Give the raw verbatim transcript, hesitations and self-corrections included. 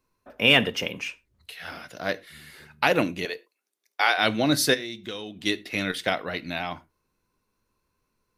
and a change. God, I I don't get it. I, I want to say go get Tanner Scott right now.